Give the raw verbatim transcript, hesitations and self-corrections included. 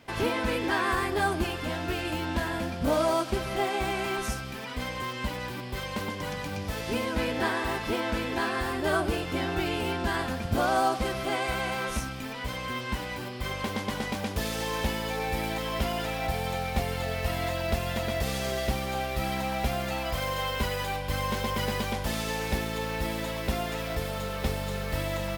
Can't read mine, no, he can't read my poker face. Can't read mine, can't read mine, no, he can't read my poker face.